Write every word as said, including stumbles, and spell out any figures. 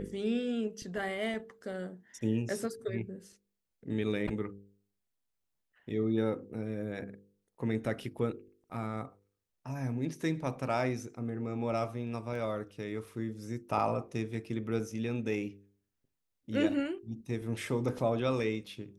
vinte da época, Sim, essas sim, coisas. me lembro. Eu ia, é, comentar que quando, a, ah, há muito tempo atrás, a minha irmã morava em Nova York, aí eu fui visitá-la, teve aquele Brazilian Day, e aí Uhum. teve um show da Cláudia Leite.